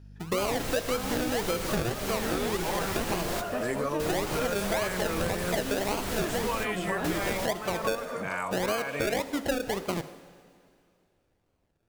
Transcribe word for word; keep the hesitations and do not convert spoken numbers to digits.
Big old mandolin. What is your name? Now, Daddy.